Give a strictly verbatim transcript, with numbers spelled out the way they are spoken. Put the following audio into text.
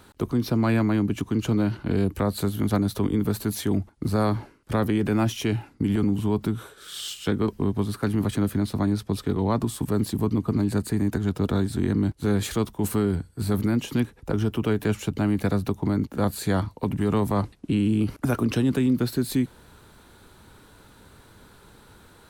Do końca maja mają być ukończone prace związane z tą inwestycją za prawie jedenaście milionów złotych, z czego pozyskaliśmy właśnie dofinansowanie z Polskiego Ładu, subwencji wodno-kanalizacyjnej, także to realizujemy ze środków zewnętrznych. Także tutaj też przed nami teraz dokumentacja odbiorowa i zakończenie tej inwestycji.